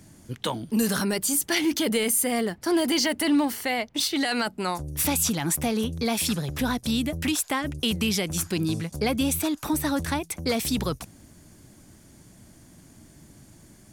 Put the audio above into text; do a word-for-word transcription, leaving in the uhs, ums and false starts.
Temps. Ne dramatise pas, Lucas D S L. T'en as déjà tellement fait. Je suis là maintenant. Facile à installer, la fibre est plus rapide, plus stable et déjà disponible. La D S L prend sa retraite, la fibre...